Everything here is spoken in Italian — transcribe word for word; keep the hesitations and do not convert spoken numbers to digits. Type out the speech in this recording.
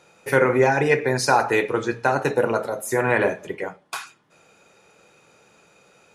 ferroviarie pensate e progettate per la trazione elettrica.